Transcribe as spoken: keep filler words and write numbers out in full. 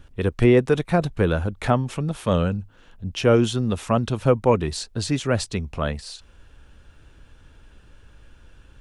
It appeared that a caterpillar had come from the fern and chosen the front of her bodice as his resting place.